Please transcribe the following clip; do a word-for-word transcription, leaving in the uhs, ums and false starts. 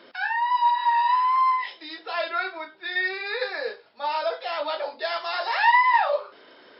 ดีใจด้วยบุญจีมาแล้วแกวันของแกมาแล้ว